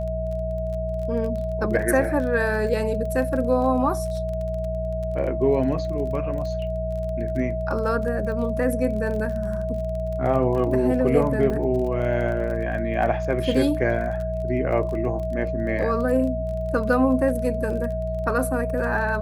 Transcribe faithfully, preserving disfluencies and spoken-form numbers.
مم. طب بجيبها. بتسافر يعني بتسافر جوه مصر؟ آه، جوه مصر وبره مصر الاثنين. الله، ده ده ممتاز جدا ده. اه ده و- حلو وكلهم جدا ده. بيبقوا آه، يعني على حساب فري. الشركة. فري، اه كلهم مية في المية يعني. والله. طب ده ممتاز جدا ده. خلاص انا كده